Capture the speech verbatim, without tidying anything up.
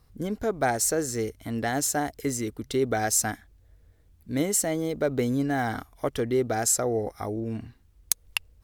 Nyimpa baasa dze ndaasa edzi ekutu ebiasa. Mmeɛnsa nye ba banyin a ɔtɔ do ebiasa wɔ awo mu.